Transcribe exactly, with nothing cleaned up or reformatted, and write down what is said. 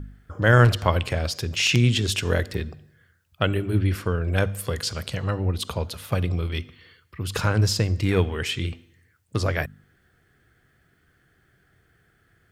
Maron's podcast, and she just directed a new movie for Netflix, and I can't remember what it's called. It's a fighting movie, but it was kind of the same deal where she was like, I